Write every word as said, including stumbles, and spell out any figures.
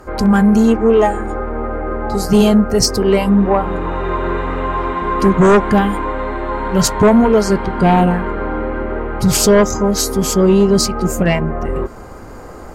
tu mandíbula, tus dientes, tu lengua, tu boca, los pómulos de tu cara, tus ojos, tus oídos y tu frente.